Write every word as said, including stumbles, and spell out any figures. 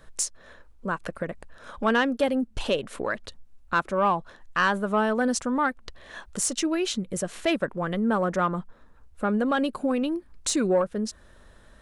laughed the critic, when I'm getting paid for it. After all, as the violinist remarked, the situation is a favorite one in melodrama, from the money coining to orphans.